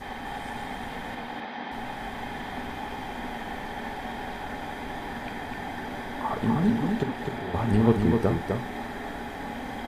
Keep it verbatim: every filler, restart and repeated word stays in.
아, 있는 것도 있고 아닌 것도 있다.